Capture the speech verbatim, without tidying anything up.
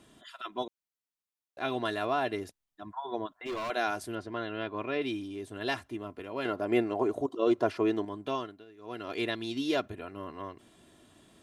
Yo tampoco hago malabares. Tampoco, como te digo, ahora hace una semana que no voy a correr y es una lástima, pero bueno, también hoy, justo hoy está lloviendo un montón, entonces digo, bueno, era mi día, pero no, no,